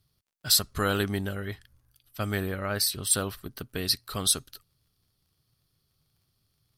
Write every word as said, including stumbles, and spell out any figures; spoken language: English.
As a preliminary, familiarize yourself with the basic concept.